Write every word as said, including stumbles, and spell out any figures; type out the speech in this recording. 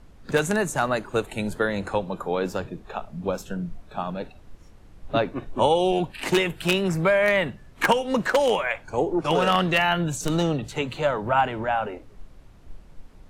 Doesn't it sound like Cliff Kingsbury and Colt McCoy is like a co- Western comic? Like, oh, Cliff Kingsbury and Colt McCoy Colt going on down to the saloon to take care of Roddy Rowdy.